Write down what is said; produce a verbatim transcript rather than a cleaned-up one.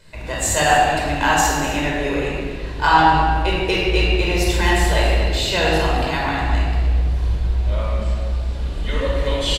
That's set up between us and the interviewee. Um, it, it, it, it is translated. It shows on the camera, I think. Um, your approach